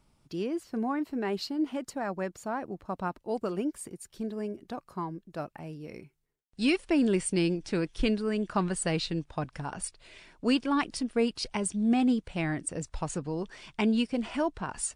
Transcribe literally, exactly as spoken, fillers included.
Dears, for more information, head to our website. We'll pop up all the links. It's kindling dot com dot a u. You've been listening to a Kindling Conversation podcast. We'd like to reach as many parents as possible, and you can help us